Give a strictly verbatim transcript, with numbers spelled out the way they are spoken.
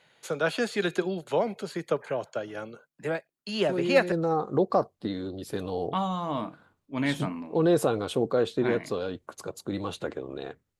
Så där känns ju lite ovant att sitta och prata igen. Det var evigheter.ロカっていう店のお姉さんのお姉さんが紹介してるやつはいくつか作りましたけどね。